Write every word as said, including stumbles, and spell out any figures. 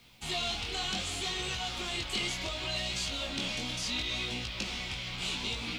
От нас завет пройтись по Млечному пути, и